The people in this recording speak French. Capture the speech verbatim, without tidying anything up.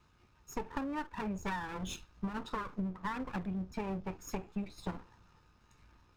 Ce premier paysage montre une grande habileté d'exécution.